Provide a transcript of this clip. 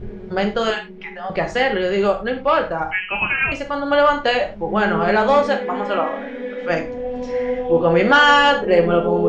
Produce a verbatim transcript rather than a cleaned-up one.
momento que tengo que hacerlo. Yo digo, no importa, como hice cuando me levanté, pues bueno, es las doce, vamos a hacerlo ahora. Perfecto. Busco mi mat, me lo pongo